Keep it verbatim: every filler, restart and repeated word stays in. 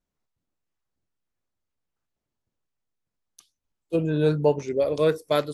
طول الليل بابجي بقى لغاية بعد